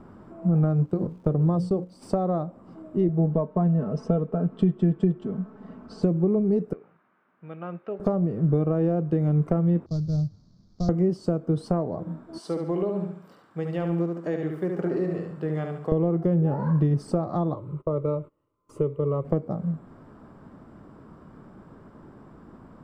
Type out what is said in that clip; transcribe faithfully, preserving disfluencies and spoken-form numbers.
menantu, termasuk Sarah, ibu bapanya, serta cucu-cucu. Sebelum itu, menantu kami beraya dengan kami pada pagi satu Syawal. Sebelum menyambut Idul Fitri ini dengan keluarganya di Shah Alam pada sebelah petang.